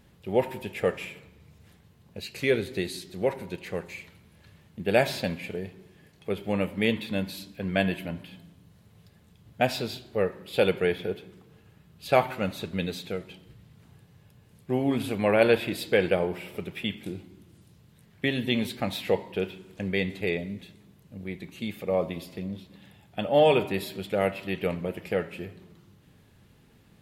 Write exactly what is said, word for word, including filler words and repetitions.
The work of the church, as clear as this, the work of the church in the last century was one of maintenance and management. Masses were celebrated, sacraments administered, rules of morality spelled out for the people, buildings constructed and maintained, and we had the key for all these things, and all of this was largely done by the clergy.